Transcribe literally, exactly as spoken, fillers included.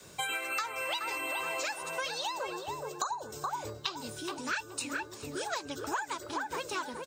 A ribbon just for you. Oh, oh, and if you'd like to, you and a grown-up can print out a